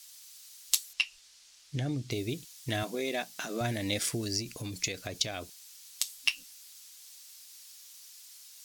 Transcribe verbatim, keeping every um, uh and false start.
Namutebi n'ahwera abaana n'effuuzi omu kicweka kyabwe.